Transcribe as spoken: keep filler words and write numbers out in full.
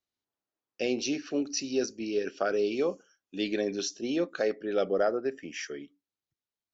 En ĝi funkcias bierfarejo, ligna industrio kaj prilaborado de fiŝoj.